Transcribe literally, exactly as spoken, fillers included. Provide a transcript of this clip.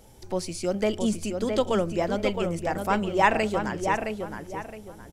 Posición del Instituto Colombiano del Bienestar Familiar Regional.